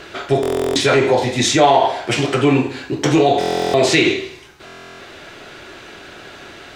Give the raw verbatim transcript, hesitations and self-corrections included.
pour faire une constitution باش نقدروا نقدروا نبونسي